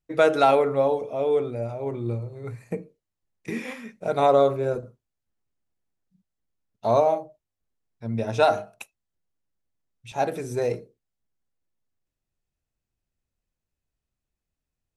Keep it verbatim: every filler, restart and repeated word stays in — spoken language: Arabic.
بدلة أول ما أول أول أول يا نهار أبيض. أه، كان بيعشقك. مش عارف إزاي.